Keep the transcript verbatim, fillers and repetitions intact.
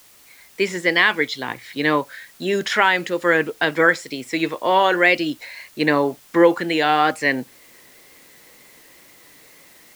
This is an average life, you know. You triumphed over ad adversity, so you've already, you know, broken the odds and